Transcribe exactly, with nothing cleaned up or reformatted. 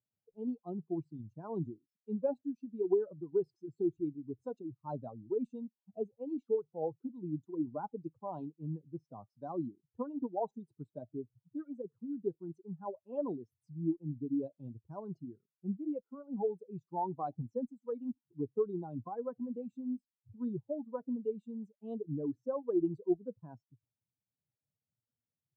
any unforeseen challenges. Investors should be aware of the risks associated with such a high valuation, as any shortfall could lead to a rapid decline in the stock's value. Turning to Wall Street's perspective, there is a clear difference in how analysts view NVIDIA and Palantir. NVIDIA currently holds a strong buy consensus rating with thirty-nine buy recommendations, three hold recommendations, and no sell ratings over the past